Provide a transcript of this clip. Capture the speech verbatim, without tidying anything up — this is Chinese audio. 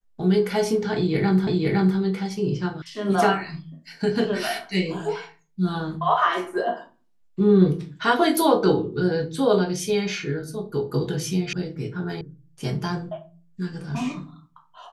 我们开心，他也让他也让他们开心一下嘛，是呢，一家人。是的，对，嗯好孩子。嗯，还会做狗，呃，做那个鲜食，做狗狗的鲜食，会给他们简单那个的哦，吃。